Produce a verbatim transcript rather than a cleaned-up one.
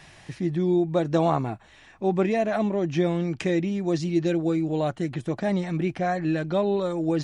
فیدو بەردەوامە. ئەو بڕیارە ئەمڕۆ جۆن کێری وەزیری دەرەوەی وڵاتە یەکگرتووەکانی ئەمریکا لەگەڵ